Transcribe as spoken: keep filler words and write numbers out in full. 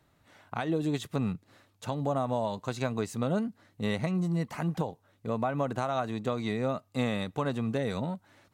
알려주고 싶은 정보나 뭐 거시기한 거 있으면은 예, 행진이 단톡 요 말머리 달아가지고 저기 예, 보내주면 돼요.